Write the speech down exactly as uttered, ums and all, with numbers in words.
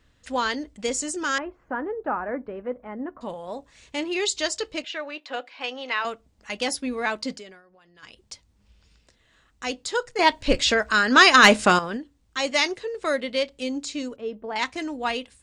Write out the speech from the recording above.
One, this is my son and daughter, David and Nicole, and here's just a picture we took hanging out. I guess we were out to dinner one night. I took that picture on my iPhone. I then converted it into a black and white